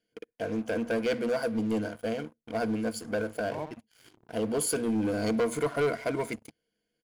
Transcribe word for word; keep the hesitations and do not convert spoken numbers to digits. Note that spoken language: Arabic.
يعني انت انت جايب من واحد مننا، فاهم، واحد من نفس البلد، اه. فهيبص لل هيبقى في روح حلوه حلوة في التيم.